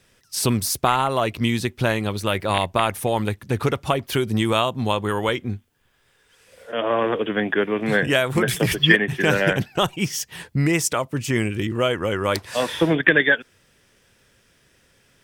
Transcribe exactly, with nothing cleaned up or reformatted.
some spa-like music playing. I was like, oh, bad form. They, they could have piped through the new album while we were waiting. Oh, that would have been good, wouldn't it? Yeah, it would. Missed opportunity there. Nice missed opportunity. Right, right, right. Oh, someone's going to get